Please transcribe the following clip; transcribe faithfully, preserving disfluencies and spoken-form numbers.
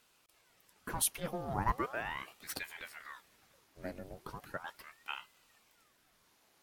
Conspirons à la mort, disent les éléphants, mais ne nous compromettons pas.